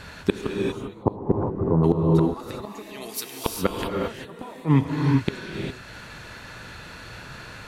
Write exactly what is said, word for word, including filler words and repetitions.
on the world.